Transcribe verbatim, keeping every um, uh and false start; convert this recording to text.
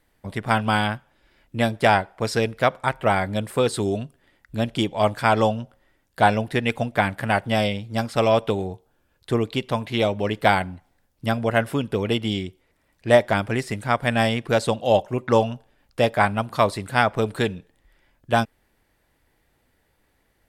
ของที่ผ่านมาเนื่องจากเผชิญกับอัตราเงินเฟ้อสูงเงินกีบอ่อนค่าลงการลงทุนในโครงการขนาดใหญ่ยังชะลอตัวธุรกิจท่องเที่ยวบริการยังบ่ทันฟื้นตัวได้ดีและการผลิตสินค้าภายในเพื่อส่งออกลดลงแต่การนำเข้าสินค้าเพิ่มขึ้นดัง